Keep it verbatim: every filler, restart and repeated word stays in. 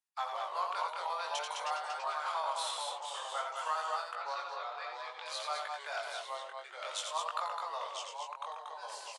I will not acknowledge crime in my house, for when crime and crime is like death, it does not conquer love.